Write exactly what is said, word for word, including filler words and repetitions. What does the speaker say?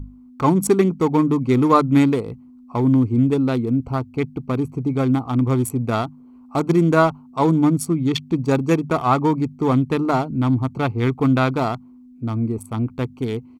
counselling ತಗೊಂಡು ಗೆಲುವಾದ್ಮೇಲೆ ಅವನು ಹಿಂದೆಲ್ಲ ಎಂಥ ಕೆಟ್ಟ್ ಪರಿಸ್ಥಿತಿಗಳ್ನ ಅನುಭವಿಸಿದ್ದ, ಅದ್ರಿಂದ ಅವ್ನ್ ಮನ್ಸು ಎಷ್ಟ್ ಜರ್ಜರಿತ ಆಗೋಗಿತ್ತು ಅಂತೆಲ್ಲ ನಮ್ಹತ್ರ ಹೇಳ್ಕೊಂಡಾಗ ನಮ್ಗೆ ಸಂಕ್ಟಕ್ಕೆ